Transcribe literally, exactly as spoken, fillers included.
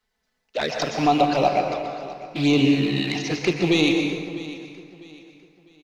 al estar fumando a cada rato. Y el estrés que tuve